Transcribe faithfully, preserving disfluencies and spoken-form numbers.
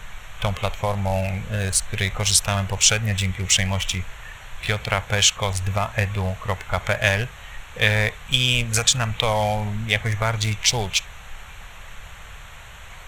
tą platformą, z której korzystałem poprzednio, dzięki uprzejmości Piotra Peszko z dwa edu kropka pe el i zaczynam to jakoś bardziej czuć.